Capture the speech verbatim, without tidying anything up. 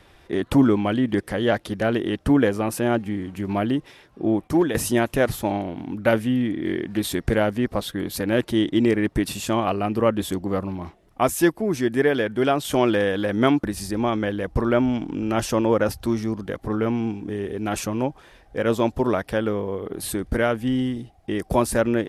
et tout le Mali, de Kaya à Kidal, et tous les enseignants du, du Mali, où tous les signataires sont d'avis de ce préavis parce que ce n'est qu'une répétition à l'endroit de ce gouvernement. À Sékou, je dirais les doléances sont les, les mêmes précisément, mais les problèmes nationaux restent toujours des problèmes eh, nationaux, et raison pour laquelle euh, ce préavis eh, concerne